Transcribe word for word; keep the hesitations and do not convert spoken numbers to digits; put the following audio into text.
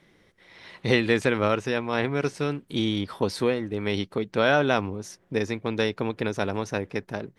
El de El Salvador se llama Emerson y Josué, el de México, y todavía hablamos. De vez en cuando ahí como que nos hablamos a ver qué tal.